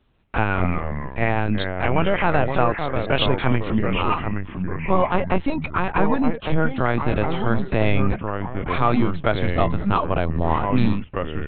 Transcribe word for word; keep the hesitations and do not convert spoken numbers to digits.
Um, um, and, and I wonder how that felt, how that especially felt, coming from your mom. Well, I, I think I, I well, wouldn't I, characterize I it as her saying, how you express yourself is not what I want. Mm.